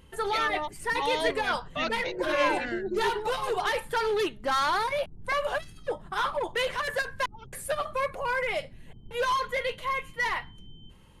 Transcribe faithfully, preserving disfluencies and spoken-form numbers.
alive seconds ago. And then boom, then boom, I suddenly die? From who? Oh, because of self-reported. Y'all didn't catch that.